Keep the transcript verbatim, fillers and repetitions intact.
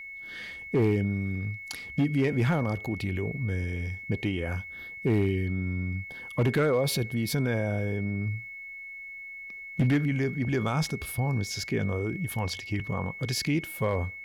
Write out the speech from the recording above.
Øhm, vi, vi, vi har en ret god dialog med, med D R, øhm, og det gør jo også, at vi sådan er... Øhm, vi, bliver, vi, bliver, vi bliver varslet på forhånd, hvis der sker noget i forhold til de kælprogrammer, og det skete for